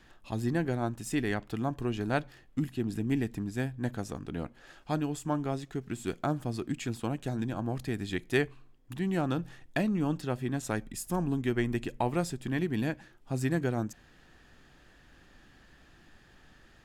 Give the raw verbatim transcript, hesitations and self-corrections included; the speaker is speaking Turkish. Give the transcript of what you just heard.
Hazine garantisiyle yaptırılan projeler ülkemizde milletimize ne kazandırıyor? Hani Osman Gazi Köprüsü en fazla üç yıl sonra kendini amorti edecekti. Dünyanın en yoğun trafiğine sahip İstanbul'un göbeğindeki Avrasya Tüneli bile hazine garantisi